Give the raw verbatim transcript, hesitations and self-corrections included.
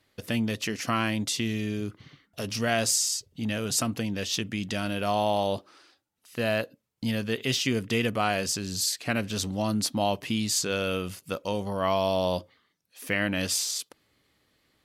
the thing that you're trying to address, you know, is something that should be done at all, that, you know, the issue of data bias is kind of just one small piece of the overall fairness.